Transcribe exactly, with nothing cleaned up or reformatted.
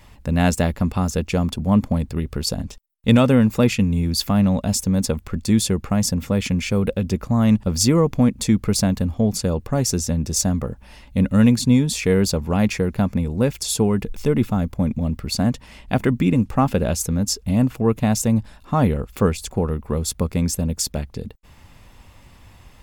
The Nasdaq Composite jumped one point three percent. In other inflation news, final estimates of producer price inflation showed a decline of zero point two percent in wholesale prices in December. In earnings news, shares of rideshare company Lyft soared thirty-five point one percent after beating profit estimates and forecasting higher first-quarter gross bookings than expected.